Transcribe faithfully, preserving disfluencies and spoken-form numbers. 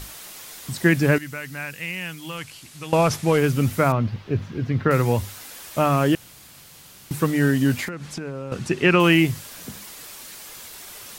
It's great to have you back, Matt. And look, the Lost Boy has been found. It's it's incredible. Uh, yeah, from your, your trip to to Italy.